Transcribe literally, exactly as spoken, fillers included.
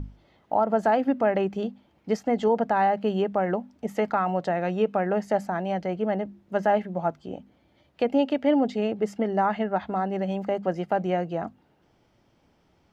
और वज़ाइफ भी पढ़ रही थी, जिसने जो बताया कि ये पढ़ लो इससे काम हो जाएगा, ये पढ़ लो इससे आसानी आ जाएगी, मैंने वज़ाइफ भी बहुत किए। कहती हैं कि फिर मुझे बिस्मिल्लाहिर्रहमानिर्रहीम का एक वजीफ़ा दिया गया